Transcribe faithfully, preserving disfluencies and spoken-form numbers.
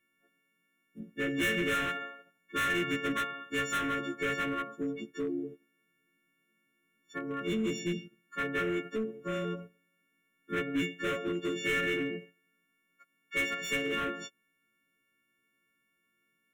Dan dia juga lari di tempat yang sama juga sama aku gitu. Sama ini sih, kadang itu uh, lebih ke untuk sharing kisah saya